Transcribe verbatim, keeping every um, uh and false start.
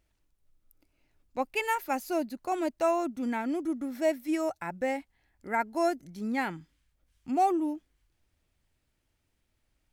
Burkina Faso dukɔmetɔwo ɖuna nuɖuɖu veviwo abe rago ɖinyam, molu,